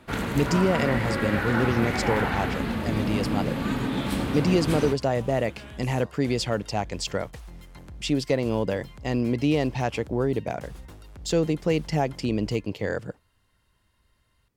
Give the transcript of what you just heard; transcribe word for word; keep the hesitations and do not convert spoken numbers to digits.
Medea and her husband were living next door to Patrick and Medea's mother. Medea's mother was diabetic and had a previous heart attack and stroke. She was getting older, and Medea and Patrick worried about her, so they played tag team in taking care of her.